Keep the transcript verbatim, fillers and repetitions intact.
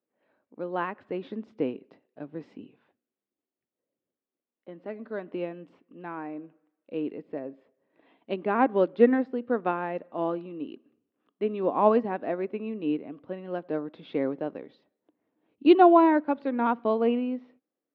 Relaxation state of receive. In Second Corinthians nine, eight, it says, and God will generously provide all you need. Then you will always have everything you need and plenty left over to share with others. You know why our cups are not full, ladies?